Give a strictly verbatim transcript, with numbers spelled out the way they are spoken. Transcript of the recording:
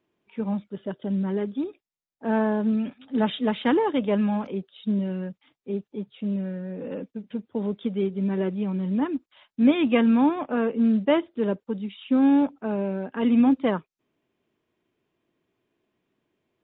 l'occurrence de certaines maladies. Euh, la, la chaleur également est une, est, est une, peut, peut provoquer des, des maladies en elle-même, mais également euh, une baisse de la production euh, alimentaire.